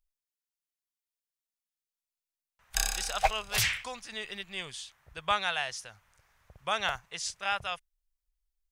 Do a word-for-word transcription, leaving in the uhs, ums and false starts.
Dit is de afgelopen week continu in het nieuws. De Banga-lijsten. Banga is straataf.